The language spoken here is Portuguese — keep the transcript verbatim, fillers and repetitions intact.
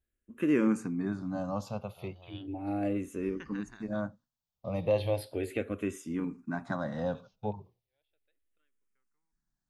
criança mesmo, né? Nossa, ela tá feia Uhum. demais. Aí eu comecei a, a lembrar de umas coisas que aconteciam naquela época. Pô,